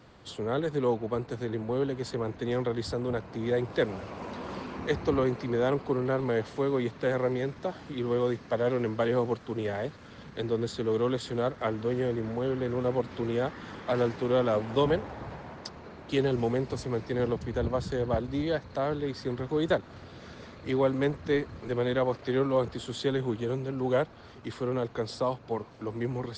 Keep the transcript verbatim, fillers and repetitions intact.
personales de los ocupantes del inmueble que se mantenían realizando una actividad interna. Estos los intimidaron con un arma de fuego y estas herramientas y luego dispararon en varias oportunidades, en donde se logró lesionar al dueño del inmueble en una oportunidad a la altura del abdomen, quien al momento se mantiene en el hospital base de Valdivia, estable y sin riesgo vital. Igualmente, de manera posterior, los antisociales huyeron del lugar y fueron alcanzados por los mismos residentes.